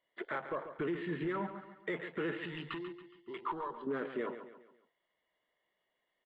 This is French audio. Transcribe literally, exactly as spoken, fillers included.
apporte précision, expressivité et coordination.